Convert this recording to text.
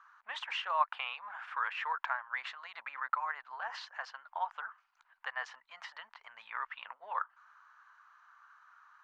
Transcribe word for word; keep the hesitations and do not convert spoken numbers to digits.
Mister Shaw came, for a short time recently, to be regarded less as an author than as an incident in the European War.